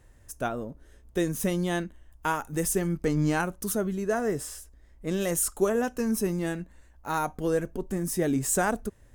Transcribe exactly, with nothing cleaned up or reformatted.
estado, te enseñan a desempeñar tus habilidades. En la escuela te enseñan a poder potencializar tu...